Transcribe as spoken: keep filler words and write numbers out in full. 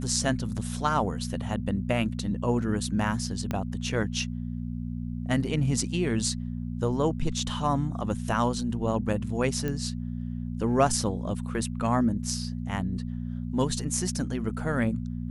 the scent of the flowers that had been banked in odorous masses about the church, and in his ears the low-pitched hum of a thousand well-bred voices, the rustle of crisp garments, and, most insistently recurring,